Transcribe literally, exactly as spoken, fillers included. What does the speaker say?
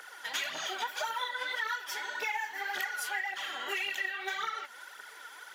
Together, that's where we belong.